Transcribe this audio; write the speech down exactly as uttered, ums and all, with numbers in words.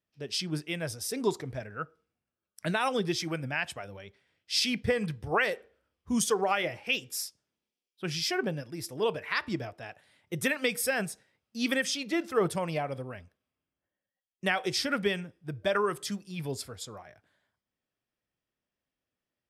that she was in as a singles competitor. And not only did she win the match, by the way, she pinned Britt, who Saraya hates. So she should have been at least a little bit happy about that. It didn't make sense, even if she did throw Toni out of the ring. Now, it should have been the better of two evils for Saraya.